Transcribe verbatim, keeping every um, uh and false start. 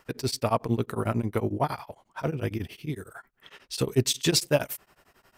get to stop and look around and go, wow, how did I get here? So it's just that